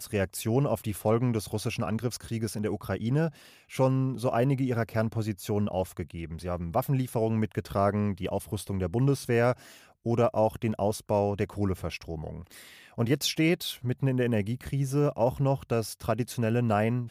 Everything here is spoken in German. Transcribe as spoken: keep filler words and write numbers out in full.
Reaktion auf die Folgen des russischen Angriffskrieges in der Ukraine schon so einige ihrer Kernpositionen aufgegeben. Sie haben Waffenlieferungen mitgetragen, die Aufrüstung der Bundeswehr oder auch den Ausbau der Kohleverstromung. Und jetzt steht mitten in der Energiekrise auch noch das traditionelle Nein